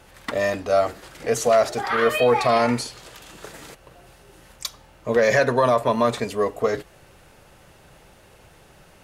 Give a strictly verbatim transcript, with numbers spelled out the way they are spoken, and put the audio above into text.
and uh, it's lasted three or four times. Okay, I had to run off my munchkins real quick.